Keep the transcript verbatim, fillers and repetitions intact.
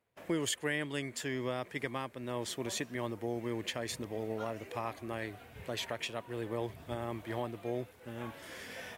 We were scrambling to uh, pick them up, and they were sort of sitting behind the ball. We were chasing the ball all over the park, and they, they structured up really well um, behind the ball. Um,